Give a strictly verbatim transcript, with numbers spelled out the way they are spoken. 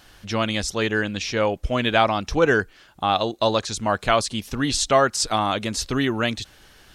joining us later in the show, pointed out on Twitter, uh, Alexis Markowski, three starts uh, against three ranked